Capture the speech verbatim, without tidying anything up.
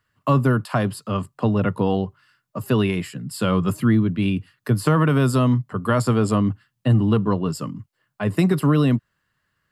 other types of political affiliation. So the three would be conservatism, progressivism, and liberalism. I think it's really important